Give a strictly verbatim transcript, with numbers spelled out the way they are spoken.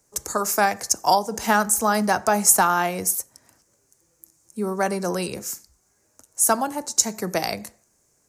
perfect, all the pants lined up by size. You were ready to leave. Someone had to check your bag.